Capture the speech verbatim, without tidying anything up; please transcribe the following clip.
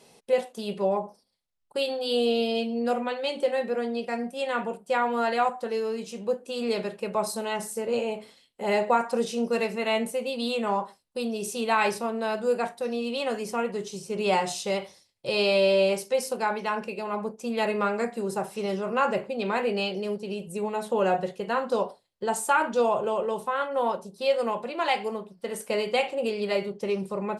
per tipo. Quindi normalmente noi per ogni cantina portiamo dalle otto alle dodici bottiglie perché possono essere eh, quattro cinque referenze di vino. Quindi sì, dai, sono due cartoni di vino, di solito ci si riesce. E spesso capita anche che una bottiglia rimanga chiusa a fine giornata e quindi magari ne, ne utilizzi una sola perché tanto l'assaggio lo, lo fanno, ti chiedono, prima leggono tutte le schede tecniche, gli dai tutte le informazioni.